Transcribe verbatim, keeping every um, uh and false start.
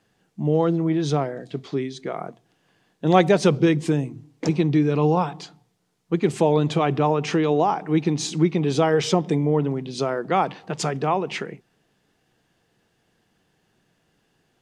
more than we desire to please God. And like that's a big thing. We can do that a lot. We can fall into idolatry a lot. We can, we can desire something more than we desire God. That's idolatry.